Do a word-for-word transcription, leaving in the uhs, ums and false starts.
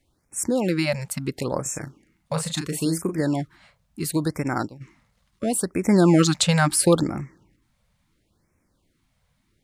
Smiju li vjernici biti loše? Osjećate se izgubljeno, izgubiti nadu? Ova se pitanja možda čine apsurdna.